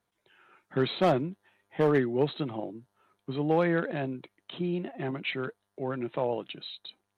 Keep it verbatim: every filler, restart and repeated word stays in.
Her son, Harry Wolstenholme, was a lawyer and keen amateur ornithologist.